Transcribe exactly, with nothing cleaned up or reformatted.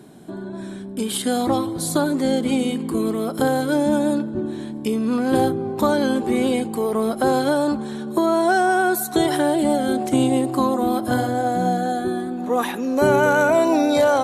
اشرح صدري قرآن، املأ قلبي قرآن، واسق حياتي قرآن. رحمن